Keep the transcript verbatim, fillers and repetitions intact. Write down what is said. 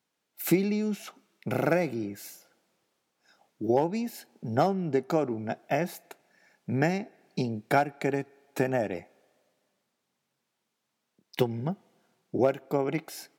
Filius regis, vobis non decorum est me in carcere tenere. Tum vercobrix